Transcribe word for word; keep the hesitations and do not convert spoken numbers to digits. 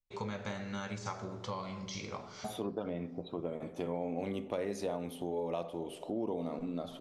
come ben risaputo in giro. Assolutamente, assolutamente. O- Ogni paese ha un suo lato oscuro, una, una